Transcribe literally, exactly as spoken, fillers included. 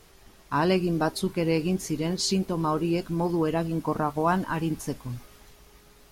Ahalegin batzuk ere egin ziren sintoma horiek modu eraginkorragoan arintzeko.